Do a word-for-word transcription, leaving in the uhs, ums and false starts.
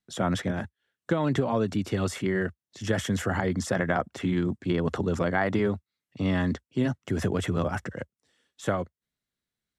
So I'm just going to go into all the details here, suggestions for how you can set it up to be able to live like I do and, you know, do with it what you will after it. So